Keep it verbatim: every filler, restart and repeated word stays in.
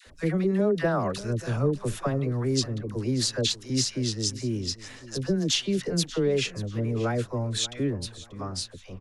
There can be no doubt that the hope of finding reason to believe such theses as these has been the chief inspiration of many lifelong students of philosophy.